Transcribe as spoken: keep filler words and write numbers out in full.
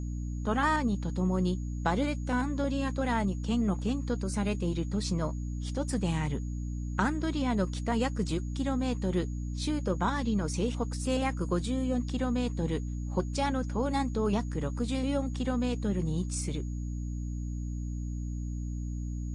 トラーニと共に、バルレッタ・アンドリア・トラーニ県の県都とされている都市の一つである。アンドリアの北約 じゅっキロメートル、州都バーリの西北西約 ごじゅうよんキロメートル、ホッチャーの東南東約 ろくじゅうよんキロメートルに位置する。